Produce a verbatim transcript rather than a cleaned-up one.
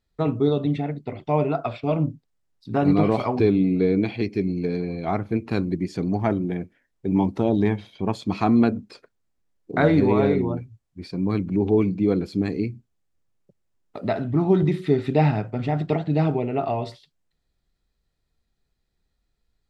البيضه دي مش عارف انت رحتها ولا لا في شرم، بس ده دي انا تحفه رحت قوي. ال- ناحيه ال- عارف انت اللي بيسموها ال- المنطقه اللي هي في راس محمد، اللي ايوه هي ايوه. ال- بيسموها البلو هول دي ولا اسمها ايه؟ ده البلو هول دي في في دهب، أنا مش عارف انت رحت دهب ولا لا اصلا.